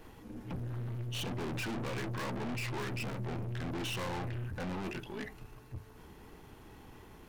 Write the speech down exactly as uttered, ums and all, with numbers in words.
Simple two-body problems, for example, can be solved analytically.